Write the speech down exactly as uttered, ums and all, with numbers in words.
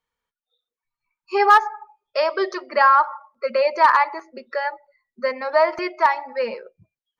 He was able to graph the data and thus become the novelty time wave.